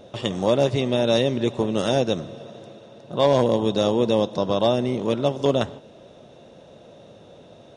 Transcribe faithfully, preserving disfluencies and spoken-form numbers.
ولا فيما لا يملك ابن آدم. رواه أبو داود والطبراني واللفظ له.